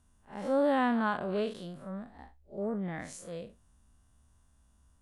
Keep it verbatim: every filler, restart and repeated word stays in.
I feel that I'm not awaiting ordinarily.